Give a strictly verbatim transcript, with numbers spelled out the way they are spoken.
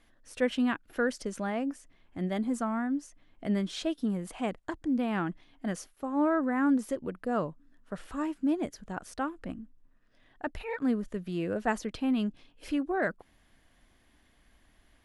stretching out first his legs and then his arms, and then shaking his head up and down and as far around as it would go for five minutes without stopping, apparently with the view of ascertaining if he were